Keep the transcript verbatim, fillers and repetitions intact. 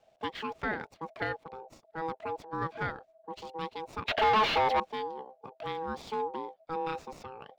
They confer it with confidence on the principle of health, which is making such corrections within you that pain will soon be unnecessary.